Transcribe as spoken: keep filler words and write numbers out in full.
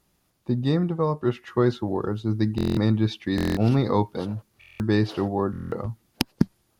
The Game Developers Choice Awards is the game industry's only open, peer-based award show.